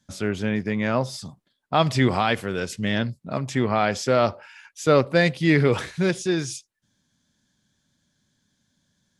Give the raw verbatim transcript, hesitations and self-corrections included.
If there's anything else, I'm too high for this, man. I'm too high. So, so thank you. This is